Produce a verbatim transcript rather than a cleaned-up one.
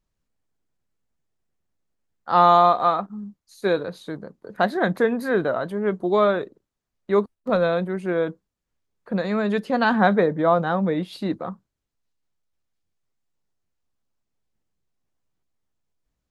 啊啊，是的，是的，还是很真挚的，就是不过有可能就是可能因为就天南海北比较难维系吧。